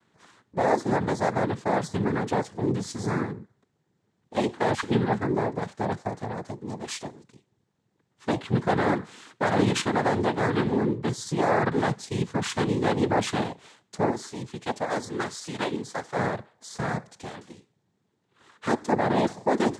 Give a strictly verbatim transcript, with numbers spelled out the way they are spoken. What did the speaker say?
بعضی مسائل فرضی نجات می‌سازند. ای کاش این آدم‌ها دفتر خاطراتت نوشته بودی. فکر می‌کنم برای شنوندگانمون بسیار لطیف و شنیدنی باشه توصیفی که تو از مسیر این سفر ثبت کردی. حتی برای خودت